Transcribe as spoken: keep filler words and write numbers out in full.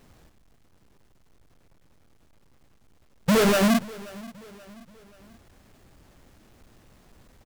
Yemen